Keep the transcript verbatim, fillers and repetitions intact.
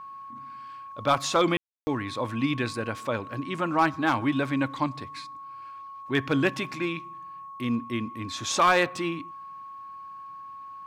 about so many stories of leaders that have failed. And even right now, we live in a context where politically, in, in, in society,